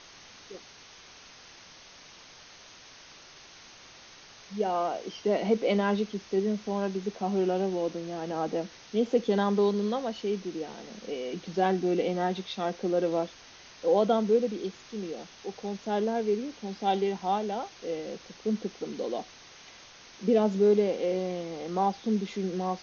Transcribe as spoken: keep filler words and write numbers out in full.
Ya işte hep enerjik istedin sonra bizi kahırlara boğdun yani Adem. Neyse Kenan Doğulu'nun ama şeydir yani e, güzel böyle enerjik şarkıları var. E, o adam böyle bir eskimiyor. O konserler veriyor. Konserleri hala e, tıklım tıklım dolu. Biraz böyle e, masum düşün, masum